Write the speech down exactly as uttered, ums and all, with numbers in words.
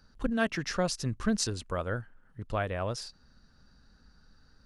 "Put not your trust in princes, brother," replied Alice.